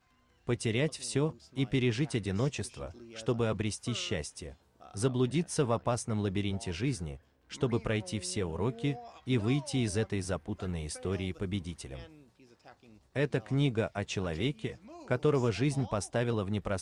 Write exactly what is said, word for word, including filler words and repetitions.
Потерять все и пережить одиночество, чтобы обрести счастье. Заблудиться в опасном лабиринте жизни, чтобы пройти все уроки и выйти из этой запутанной истории победителем. Это книга о человеке, которого жизнь поставила в непростую